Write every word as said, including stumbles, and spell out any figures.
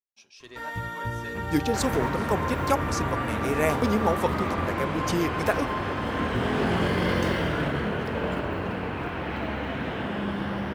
Dựa trên số vụ tấn công chết chóc mà sinh vật này gây ra với những mẫu vật thu thập tại Campuchia, người ta ước